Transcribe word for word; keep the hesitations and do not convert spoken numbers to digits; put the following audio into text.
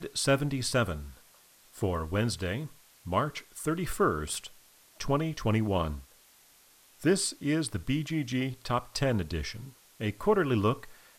seventy-seven for Wednesday, March thirty-first, twenty twenty-one. This is the B G G Top ten edition, a quarterly look